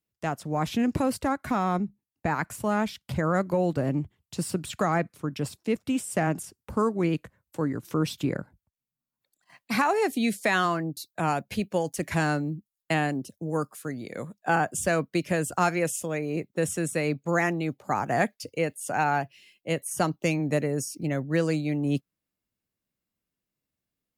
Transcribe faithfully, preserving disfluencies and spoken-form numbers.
That's WashingtonPost.com backslash Kara Goldin to subscribe for just fifty cents per week for your first year. How have you found uh, people to come and work for you? Uh, so, because obviously this is a brand new product, it's uh, it's something that is, you know, really unique.